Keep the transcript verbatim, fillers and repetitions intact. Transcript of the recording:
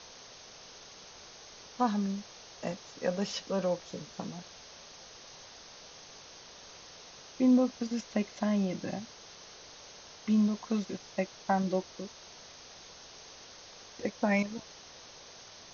Tahmin et ya da şıkları okuyayım sana. bin dokuz yüz seksen yedi, bin dokuz yüz seksen dokuz, seksen yedi,